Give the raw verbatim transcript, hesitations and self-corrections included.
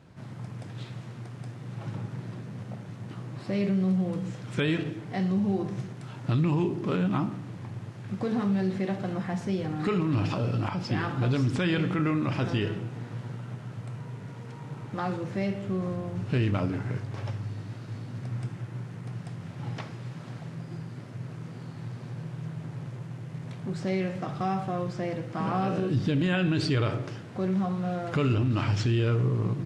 سير النهوض. سير النهوض. النهوض نعم. كلهم من الفرق النحاسية. كلهم نحاسية. ما دام سير كلهم نحاسية. معزوفات و... اي معزوفات. وسير الثقافة وسير التعاضد. جميع المسيرات كلهم كلهم نحاسية.